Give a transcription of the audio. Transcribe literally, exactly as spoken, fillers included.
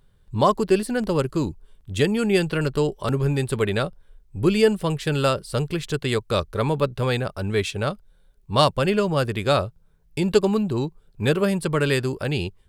మాకు తెలిసినంతవరకు, జన్యు నియంత్రణతో అనుబంధించబడిన బూలియన్ ఫంక్షన్ల సంక్లిష్టత యొక్క క్రమబద్ధమైన అన్వేషణ మా పనిలో మాదిరిగా ఇంతకు ముందు నిర్వహించబడలేదు అని